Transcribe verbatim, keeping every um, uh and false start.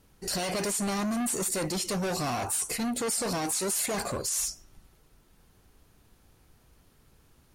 Träger des Namens ist der Dichter Horaz, Quintus Horatius Flaccus.